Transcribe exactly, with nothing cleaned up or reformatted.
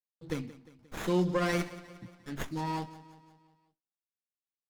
something so bright and small